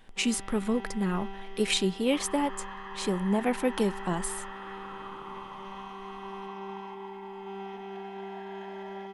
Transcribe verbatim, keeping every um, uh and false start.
She's provoked now. If she hears that, she'll never forgive us.